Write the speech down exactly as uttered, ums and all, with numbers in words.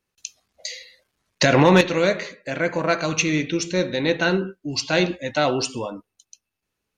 Termometroek errekorrak hautsi dituzte denetan uztail eta abuztuan.